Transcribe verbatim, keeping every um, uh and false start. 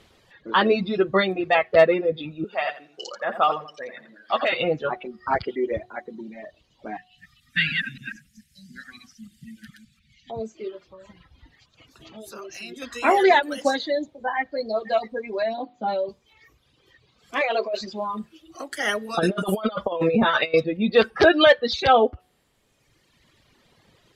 I need you to bring me back that energy you had before. That's all I'm saying. Okay, Angel. I can I can do that. I can do that. But that was beautiful. So, Angel, I don't really have any questions because I actually know Joe pretty well. So I ain't got no questions for him. Okay, well, another one up on me, huh, Angel? You just couldn't let the show.